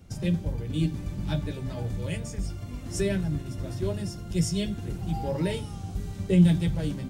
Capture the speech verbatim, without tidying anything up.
estén por venir ante los navajoenses sean administraciones que siempre y por ley tengan que pavimentar